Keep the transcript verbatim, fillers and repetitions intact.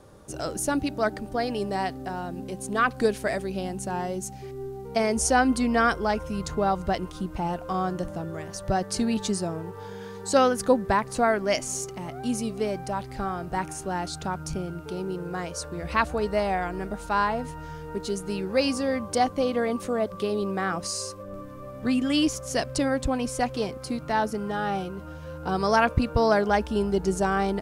So some people are complaining that um, it's not good for every hand size, and some do not like the twelve button keypad on the thumb rest, but to each his own. So let's go back to our list at ezvid.com backslash top ten gaming mice. We are halfway there on number five, which is the Razer DeathAder Infrared Gaming Mouse. Released September twenty-second, two thousand nine. Um, a lot of people are liking the design